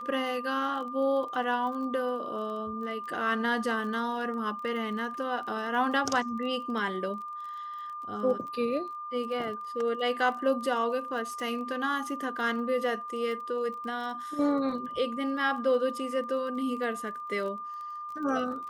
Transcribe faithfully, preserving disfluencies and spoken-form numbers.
रहेगा वो अराउंड अ, लाइक आना-जाना और वहाँ पे रहना तो अराउंड आप वन वीक मान लो। अ, ओके। ठीक है, सो लाइक आप लोग जाओगे फर्स्ट टाइम तो ना ऐसी थकान भी हो जाती है, तो इतना हुँ। एक दिन में आप दो दो चीज़ें तो नहीं कर सकते हो। हाँ।